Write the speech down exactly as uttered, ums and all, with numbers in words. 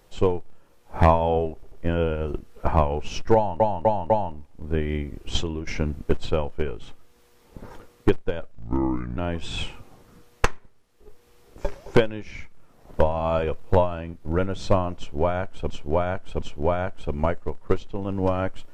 So how uh, how strong, strong, strong the solution itself is. Get that very nice finish by applying Renaissance wax, wax, wax, a microcrystalline wax.